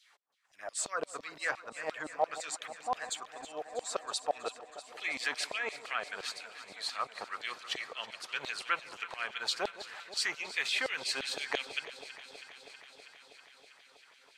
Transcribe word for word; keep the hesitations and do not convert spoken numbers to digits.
And outside of the media, the man who monitors compliance with the law also responded. Please explain, Prime Minister. His son revealed the Chief Ombudsman has written to the Prime Minister seeking assurances the government